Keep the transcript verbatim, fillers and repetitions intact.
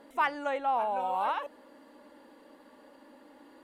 ฟันเลยหรอ